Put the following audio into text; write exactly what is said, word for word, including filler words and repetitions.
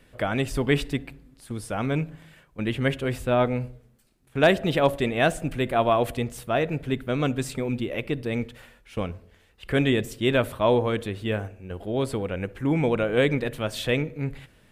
gar nicht so richtig zusammen. Und ich möchte euch sagen, vielleicht nicht auf den ersten Blick, aber auf den zweiten Blick, wenn man ein bisschen um die Ecke denkt, schon. Ich könnte jetzt jeder Frau heute hier eine Rose oder eine Blume oder irgendetwas schenken.